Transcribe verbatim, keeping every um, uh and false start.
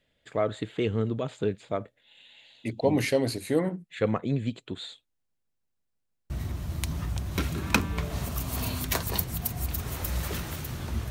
claro, se ferrando bastante, sabe? E como E chama esse filme? chama Invictus.